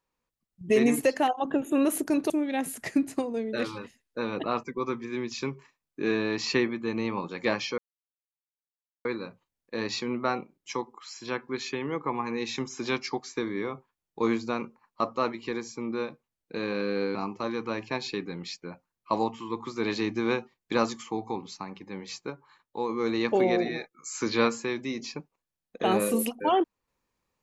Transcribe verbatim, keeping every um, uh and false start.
Benim Denizde için kalmak aslında sıkıntı mı? Biraz sıkıntı olabilir. evet, evet artık o da bizim için e, şey bir deneyim olacak. Yani şöyle, e, şimdi ben çok sıcaklığı şeyim yok ama hani eşim sıcağı çok seviyor. O yüzden hatta bir keresinde e, Antalya'dayken şey demişti. Hava otuz dokuz dereceydi ve birazcık soğuk oldu sanki demişti. O böyle yapı O gereği sıcağı sevdiği için e, şanssızlık var mı?